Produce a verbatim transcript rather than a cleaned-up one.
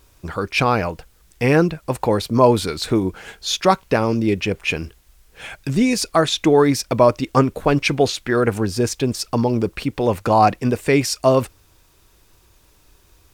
her child, and, of course, Moses, who struck down the Egyptian. These are stories about the unquenchable spirit of resistance among the people of God in the face of